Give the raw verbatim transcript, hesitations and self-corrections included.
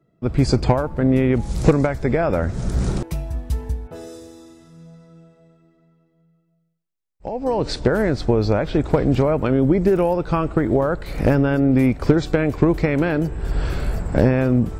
The piece of tarp and you, you put them back together. Overall experience was actually quite enjoyable. I mean, we did all the concrete work, and then the ClearSpan crew came in, and